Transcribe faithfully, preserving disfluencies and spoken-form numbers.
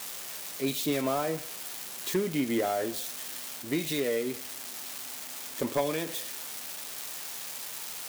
H D M I, two D V Is, V G A, component,